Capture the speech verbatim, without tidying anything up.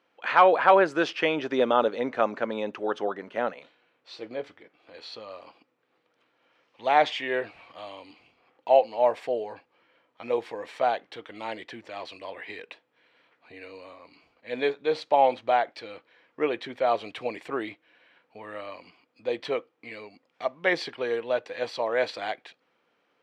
How how has this changed the amount of income coming in towards Oregon County? Significant. It's uh, last year, um, Alton R four, I know for a fact, took a ninety-two thousand dollar hit. You know, um, and this, this spawns back to really two thousand twenty-three, where um, they took, you know, uh, basically let the S R S Act